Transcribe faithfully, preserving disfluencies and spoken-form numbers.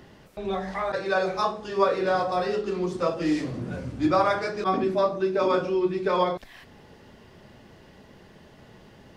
إلى الحق وإلى طريق المستقيم ببركة بفضلك وجودك وك